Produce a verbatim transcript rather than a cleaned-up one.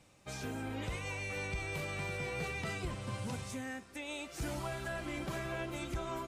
是你，我决定成为了你，为了你用